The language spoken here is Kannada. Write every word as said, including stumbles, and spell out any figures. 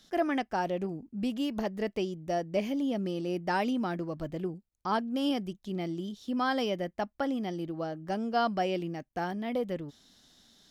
ಆಕ್ರಮಣಕಾರರು ಬಿಗಿ ಭದ್ರತೆಯಿದ್ದ ದೆಹಲಿಯ ಮೇಲೆ ದಾಳಿ ಮಾಡುವ ಬದಲು ಆಗ್ನೇಯ ದಿಕ್ಕಿನಲ್ಲಿ ಹಿಮಾಲಯದ ತಪ್ಪಲಿನಲ್ಲಿರುವ ಗಂಗಾ ಬಯಲಿನತ್ತ ನಡೆದರು.